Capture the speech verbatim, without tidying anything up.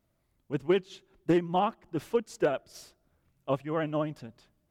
with which they mock the footsteps of your anointed.